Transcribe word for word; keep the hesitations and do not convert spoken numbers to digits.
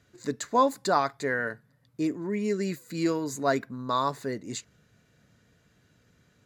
The twelfth Doctor, it really feels like Moffat is